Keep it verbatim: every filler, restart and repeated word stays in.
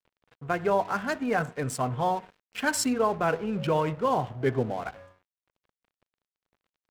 و یا احدی از انسانها کسی را بر این جایگاه بگمارد.